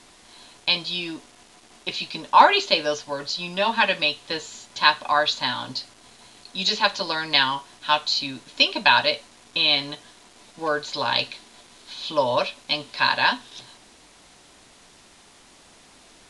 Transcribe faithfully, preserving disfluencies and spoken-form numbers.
and you, if you can already say those words, you know how to make this tap R sound. You just have to learn now how to think about it in words like flor and cara.